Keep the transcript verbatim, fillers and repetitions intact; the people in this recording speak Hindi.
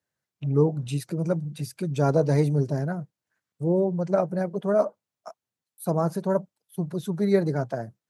लोग जिसके मतलब जिसके ज्यादा दहेज मिलता है ना, वो मतलब अपने आप को थोड़ा अ, समाज से थोड़ा सुप, सुपीरियर दिखाता है।